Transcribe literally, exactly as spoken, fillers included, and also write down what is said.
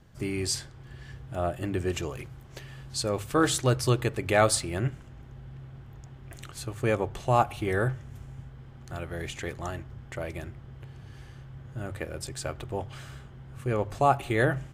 these uh, individually. So first let's look at the Gaussian. So if we have a plot here, not a very straight line, try again. Okay, that's acceptable. If we have a plot here,